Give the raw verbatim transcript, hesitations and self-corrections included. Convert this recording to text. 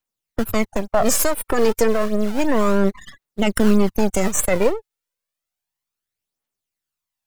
En fait. Mais sauf qu'on était dans une ville où la communauté était installée.